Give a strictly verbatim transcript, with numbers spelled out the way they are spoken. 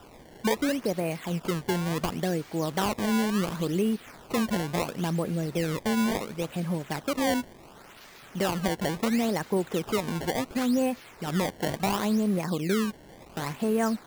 Bộ phim kể về hành trình tìm người bạn đời của ba anh em nhỏ hồ ly trong thời đại mà mọi người đều ôm lại việc hẹn hò và kết hôn. Đoạn hội thoại hôm nay là cuộc trò chuyện giữa Theo Nghe là một của ba anh em nhà hồ ly và Hae Young